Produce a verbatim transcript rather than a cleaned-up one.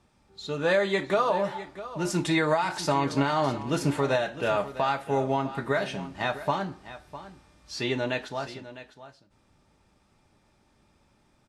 So there you go. Listen to your rock songs now and listen for that uh, five four one progression. Have fun. See you in the next lesson.